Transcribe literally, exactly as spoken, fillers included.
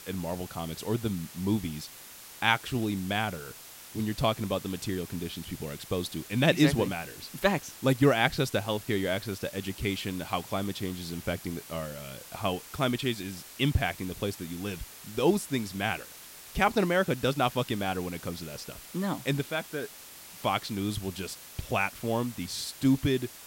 and Marvel Comics or the movies actually matter when you're talking about the material conditions people are exposed to. And that exactly. is what matters. Facts. Like your access to healthcare, your access to education, how climate change is infecting, the, or uh, how climate change is impacting the place that you live. Those things matter. Captain America does not fucking matter when it comes to that stuff. No. And the fact that Fox News will just platform these stupid